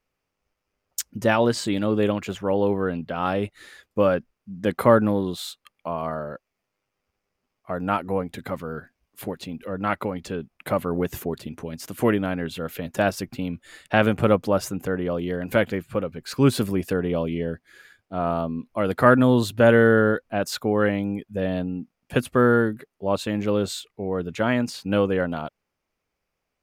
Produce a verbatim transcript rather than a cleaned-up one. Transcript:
Dallas, so you know they don't just roll over and die, but the Cardinals are are not going to cover fourteen or not going to cover with fourteen points. The 49ers are a fantastic team, haven't put up less than thirty all year. In fact, they've put up exclusively thirty all year. Um, are the Cardinals better at scoring than Pittsburgh, Los Angeles, or the Giants? No, they are not.